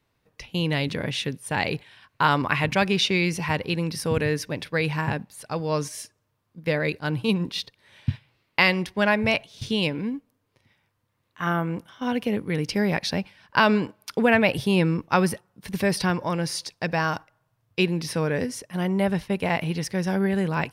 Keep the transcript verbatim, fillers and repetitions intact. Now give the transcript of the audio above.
teenager, I should say. Um, I had drug issues, had eating disorders, went to rehabs. I was very unhinged. And when I met him, um, oh, to get it really teary actually, um, when I met him, I was for the first time honest about eating disorders, and I never forget, he just goes, I really like